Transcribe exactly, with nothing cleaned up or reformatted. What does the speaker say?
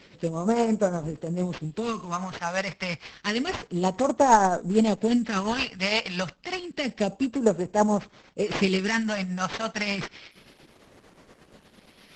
este momento, nos distendemos un poco, vamos a ver este... Además, la torta viene a cuenta hoy de los treinta capítulos que estamos eh, celebrando en nosotros.